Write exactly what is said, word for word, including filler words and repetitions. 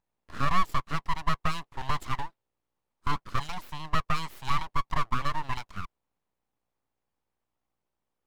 ଘର ସଫା କରିବା ପାଇଁ ଫୁଲ ଝାଡୁ ଓ ଖାଲି ସିଇବା ପାଇଁ ଶିଆଳି ପତ୍ର ବଣରୁ ମିଳିଥାଏ।